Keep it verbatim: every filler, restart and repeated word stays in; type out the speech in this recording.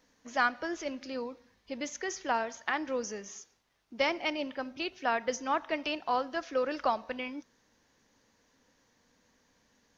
Examples include hibiscus flowers and roses. Then an incomplete flower does not contain all the floral components